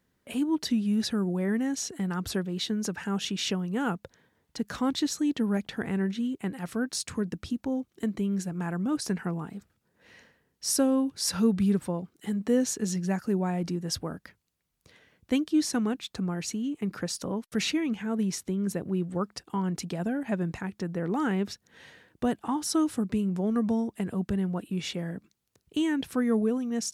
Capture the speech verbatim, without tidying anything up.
able to use her awareness and observations of how she's showing up to consciously direct her energy and efforts toward the people and things that matter most in her life. So, so beautiful, and this is exactly why I do this work. Thank you so much to Marcy and Crystal for sharing how these things that we've worked on together have impacted their lives, but also for being vulnerable and open in what you share, and for your willingness